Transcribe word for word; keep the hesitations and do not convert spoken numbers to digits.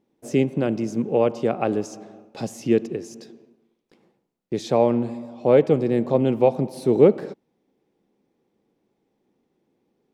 Jahrzehnten an diesem Ort hier alles passiert ist. Wir schauen heute und in den kommenden Wochen zurück